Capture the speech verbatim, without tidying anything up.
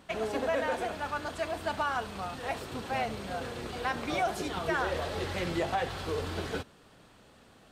Eccoci bella, senta quando c'è questa palma, è stupenda, la biocittà. È in viaggio.